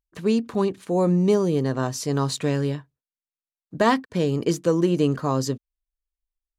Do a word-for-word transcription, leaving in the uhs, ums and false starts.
three point four million of us in Australia. Back pain is the leading cause of